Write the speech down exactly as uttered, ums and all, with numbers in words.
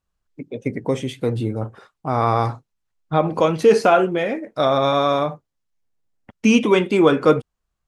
ठीक है ठीक है, कोशिश कीजिएगा। आ हम कौन से साल में आ टी ट्वेंटी वर्ल्ड कप